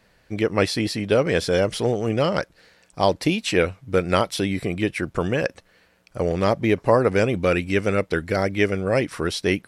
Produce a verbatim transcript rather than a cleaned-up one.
and get my C C W? I said, absolutely not. I'll teach you, but not so you can get your permit. I will not be a part of anybody giving up their God-given right for a state